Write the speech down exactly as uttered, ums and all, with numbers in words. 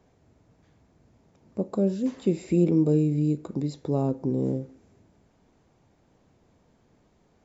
покажите фильм боевик бесплатные